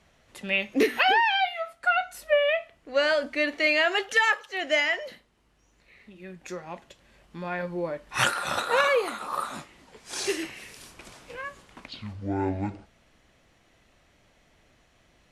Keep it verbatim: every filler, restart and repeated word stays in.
To me. Ah, you've got me! Well, good thing I'm a doctor then. You dropped my award. Oh, yeah. Well,